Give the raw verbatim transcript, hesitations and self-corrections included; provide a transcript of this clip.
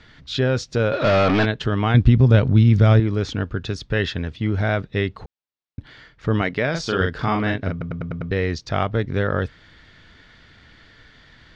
Just a, a minute to remind people that we value listener participation. If you have a question for my guests or a comment about today's topic, there are